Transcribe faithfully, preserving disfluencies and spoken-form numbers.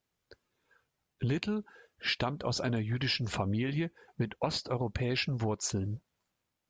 Little stammt aus einer jüdischen Familie mit osteuropäischen Wurzeln.